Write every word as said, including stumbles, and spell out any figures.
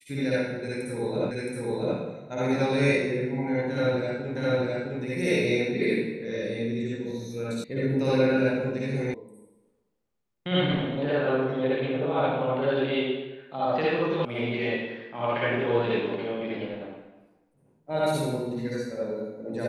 Filter দেখতে বলা দেখতে বলা আমি তাহলে এরকম একটা ল্যাপটপটা ল্যাপটপ দেখে এএমডি এএমডি যে প্রসেসর আছে এরকম তাহলে একটা ল্যাপটপ দেখে আমি হুম হুম এটা তাহলে তুমি এটা কিনে দাও আর তোমারটা যদি সেল করতে আমি এই যে আমার ফ্রেন্ডকে বলে দেবো ওকেও কিনে নিয়ে নেবে। আচ্ছা বন্ধু ঠিক আছে তাহলে আমি